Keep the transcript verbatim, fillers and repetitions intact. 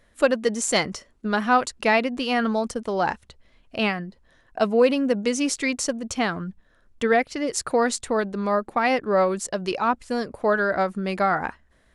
foot of the descent, the mahout guided the animal to the left, and, avoiding the busy streets of the town, directed its course toward the more quiet roads of the opulent quarter of Megara.